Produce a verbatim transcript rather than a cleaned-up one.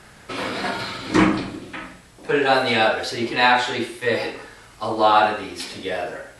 put it on the other. So you can actually fit a lot of these together.